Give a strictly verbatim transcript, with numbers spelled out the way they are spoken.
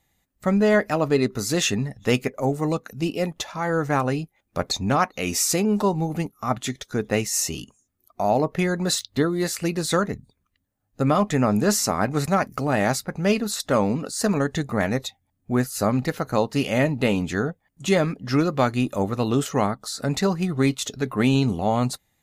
From their elevated position they could overlook the entire valley, but not a single moving object could they see. All appeared mysteriously deserted. The mountain on this side was not glass, but made of stone similar to granite. With some difficulty and danger Jim drew the buggy over the loose rocks until he reached the green lawns.